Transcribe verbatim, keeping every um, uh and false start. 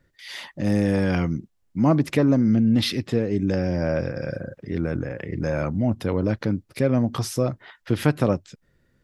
آه، ما بيتكلم من نشأته إلى إلى إلى موته، ولكن تكلم قصة في فترة